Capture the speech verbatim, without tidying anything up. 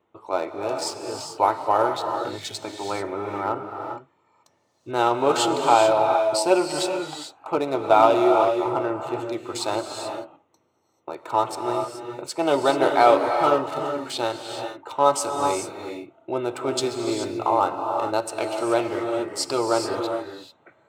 look like this, is black bars, and it's just like the layer moving around. Now motion tile, instead of just putting a value like one hundred fifty percent, like constantly, it's going to render out one hundred fifty percent constantly when the Twitch isn't even on, and that's extra rendering, it still renders.